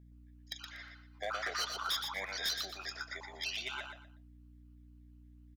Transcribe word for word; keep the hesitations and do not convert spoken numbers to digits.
Poques qüestions d'estudi de teologia